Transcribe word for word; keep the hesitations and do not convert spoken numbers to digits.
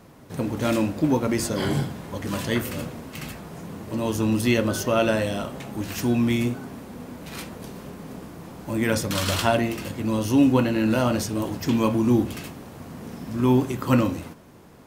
Mkutano mkubwa kabisa wa kimataifa unaozungumzia masuala ya uchumi, wengine wanasema bahari, lakini wazungu wana neno lao wanasema uchumi wa blue, blue economy.